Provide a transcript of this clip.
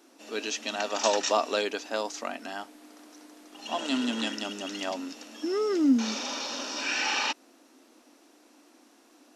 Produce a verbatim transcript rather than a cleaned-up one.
We're just going to have a whole buttload of health right now. Om yum yum yum yum yum yum. Mm.